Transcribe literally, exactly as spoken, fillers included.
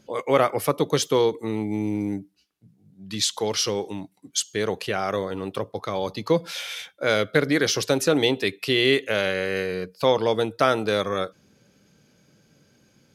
Ora ho fatto questo mh, discorso um, spero chiaro e non troppo caotico eh, per dire sostanzialmente che eh, Thor Love and Thunder